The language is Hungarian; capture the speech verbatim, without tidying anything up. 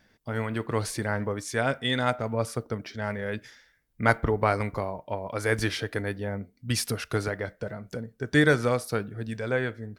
ami mondjuk rossz irányba viszi el. Én általában azt szoktam csinálni, hogy megpróbálunk a, a, az edzéseken egy ilyen biztos közeget teremteni. Tehát érezze azt, hogy, hogy ide lejövünk,